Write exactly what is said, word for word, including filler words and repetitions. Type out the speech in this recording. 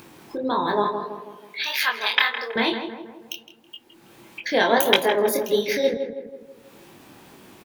คุณหมอลองให้คำแนะนำดูไหม เผื่อว่าหนูจะรู้สึกดีขึ้น